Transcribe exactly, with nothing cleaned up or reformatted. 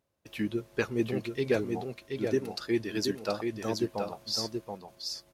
L'étude permet donc également de démontrer des résultats d'indépendance.